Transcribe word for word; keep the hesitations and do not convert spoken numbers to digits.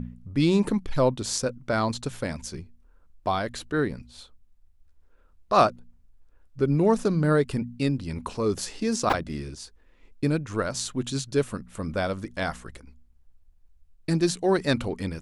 being compelled to set bounds to fancy by experience. But the North American Indian clothes his ideas in a dress which is different from that of the African, and is Oriental in its